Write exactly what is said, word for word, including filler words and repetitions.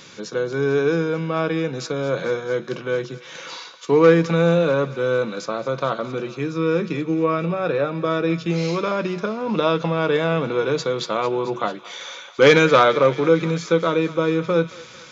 ምስለ ዝማሬ ንሰግድ ለኪ ሶበይትነ በመጽሐፈ ተአምርኪ ዝኪ ጉዋን ማርያም ባርኪ ወላዲተ አምላክ ማርያም እንበለ ሰብሳብ ወሩካቢ በይነዛ አቅረኩ ለኪ ንስተ ቃለ ይባይ